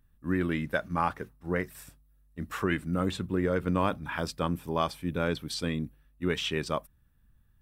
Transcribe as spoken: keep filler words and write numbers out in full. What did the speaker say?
really that market breadth improved notably overnight and has done for the last few days. We've seen U S shares up